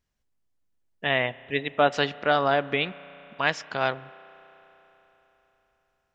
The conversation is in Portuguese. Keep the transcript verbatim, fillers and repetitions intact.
É, preço de passagem pra lá é bem mais caro.